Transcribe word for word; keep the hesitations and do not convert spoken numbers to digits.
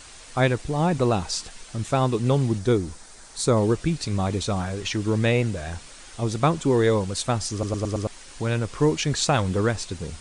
I had applied the last, and found that none would do, so, repeating my desire that she would remain there, I was about to hurry home as fast as I when an approaching sound arrested me.